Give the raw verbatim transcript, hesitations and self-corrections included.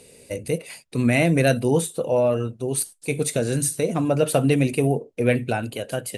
थे। तो मैं, मेरा दोस्त और दोस्त के कुछ कजिन्स थे, हम मतलब सबने मिलके वो इवेंट प्लान किया था अच्छे